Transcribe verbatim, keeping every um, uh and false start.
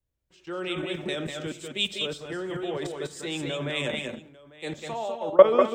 journeyed with him stood speechless, hearing a voice, but seeing no man. And Saul arose